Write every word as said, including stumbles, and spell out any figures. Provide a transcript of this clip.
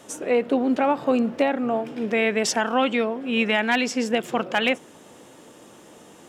Eh, tuvo un trabajo interno de desarrollo y de análisis de fortaleza